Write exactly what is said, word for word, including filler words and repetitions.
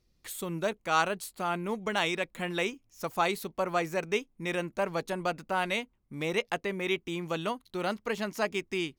ਇੱਕ ਸੁੰਦਰ ਕਾਰਜ ਸਥਾਨ ਨੂੰ ਬਣਾਈ ਰੱਖਣ ਲਈ ਸਫ਼ਾਈ ਸੁਪਰਵਾਈਜ਼ਰ ਦੀ ਨਿਰੰਤਰ ਵਚਨਬੱਧਤਾ ਨੇ ਮੇਰੇ ਅਤੇ ਮੇਰੀ ਟੀਮ ਵੱਲੋਂ ਤੁਰੰਤ ਪ੍ਰਸ਼ੰਸਾ ਕੀਤੀ।